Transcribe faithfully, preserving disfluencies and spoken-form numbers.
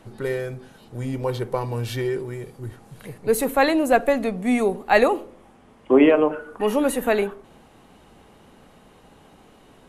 Pleine, oui, moi j'ai pas mangé, oui, oui. Monsieur Fallé nous appelle de Buyo. Allô? Oui, allô? Bonjour, Monsieur Fallé.